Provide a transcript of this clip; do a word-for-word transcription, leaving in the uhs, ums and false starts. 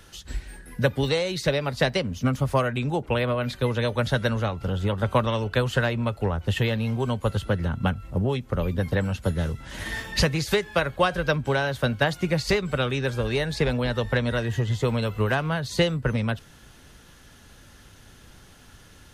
de poder i saber marxar a temps. No ens fa fora ningú. Pleguem abans que us hagueu cansat de nosaltres. I el record de l'Eduqueu serà immaculat. Això ja ningú no ho pot espatllar. Bé, avui, però intentarem no espatllar-ho. Satisfet per quatre temporades fantàstiques, sempre líders d'audiència, ben guanyat el Premi Ràdio Associació al millor programa, sempre mimats